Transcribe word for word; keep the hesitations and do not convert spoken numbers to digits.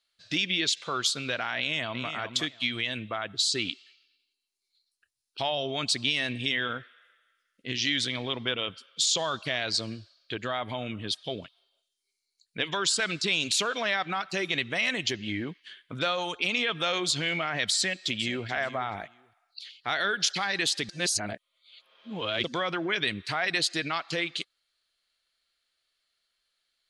devious person that I am, I took you in by deceit. Paul, once again, here is using a little bit of sarcasm to drive home his point. Then verse seventeen, certainly I have not taken advantage of you, though any of those whom I have sent to you have I. I urge Titus to this and the brother with him. Titus did not take